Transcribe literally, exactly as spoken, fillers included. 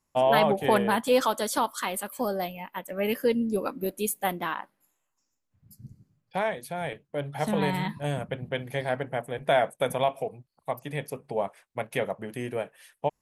อ๋อรายโอเคบุคคลนะที่เขาจะชอบใครสักคนอะไรเงี้ยอาจจะไม่ได้ขึ้นอยู่กับ beauty standard ใช่ใช่เป็น ใช่ไหม preference เออเป็นเป็นคล้ายๆเป็น preference แต่แต่สำหรับผมความคิดเห็นส่วนตัวมันเกี่ยวกับ beauty ด้วยเพราะ